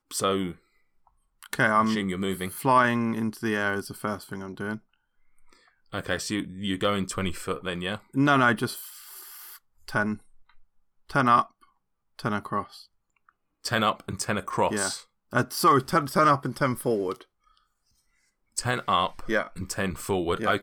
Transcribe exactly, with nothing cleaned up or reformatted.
So, okay, I'm assume you're moving. Flying into the air is the first thing I'm doing. Okay, so you, you're going twenty foot then, yeah? No, no, just ten. ten up, ten across. ten up and ten across? Yeah. Uh, sorry, ten, ten up and ten forward. ten up yeah. and ten forward. Yeah.